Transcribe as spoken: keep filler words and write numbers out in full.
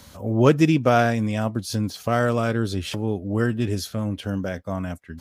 What did he buy in the Albertsons? Firelighters, a shovel. Where did his phone turn back on after?